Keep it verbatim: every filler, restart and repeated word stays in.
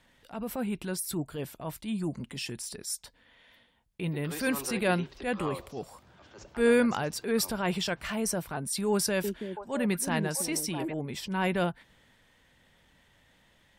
aber vor Hitlers Zugriff auf die Jugend geschützt ist. In den fünfzigern der Durchbruch. Böhm als österreichischer Kaiser Franz Josef wurde mit seiner Sissi Romy Schneider